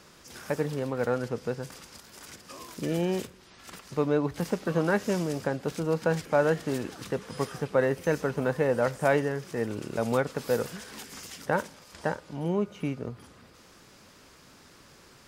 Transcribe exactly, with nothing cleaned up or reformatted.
Ah, que ya me agarraron de sorpresa. Y pues me gusta este personaje, me encantó sus dos espadas y se, porque se parece al personaje de Darksiders, de la muerte, pero está, está muy chido.